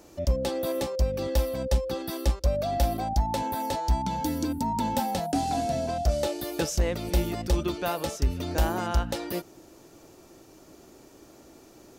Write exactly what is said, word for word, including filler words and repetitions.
Eu sempre fiz de tudo pra você ficar.